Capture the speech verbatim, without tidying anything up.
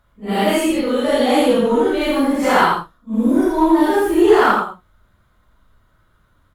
நகைசீட்டு குழுக்கல்ல என் பொண்ணு பேர் வந்துச்சா? மூணு பவுன் நகை ஃப்ரீயா?